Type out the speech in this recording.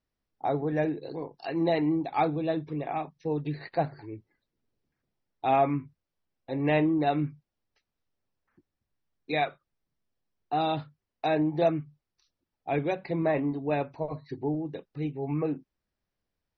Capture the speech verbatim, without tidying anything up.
I will, o- and then I will open it up for discussion. Um, and then, um, yeah, uh, and um, I recommend where possible that people mute